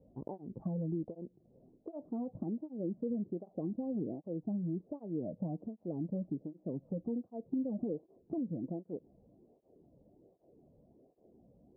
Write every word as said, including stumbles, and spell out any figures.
按开了绿灯。调查残障人士问题的皇家委员会将于下月在昆士兰州举行首次公开听证会，重点关注